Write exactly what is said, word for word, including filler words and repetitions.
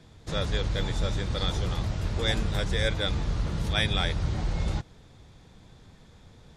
Organisasi internasional, U N H C R dan lain-lain.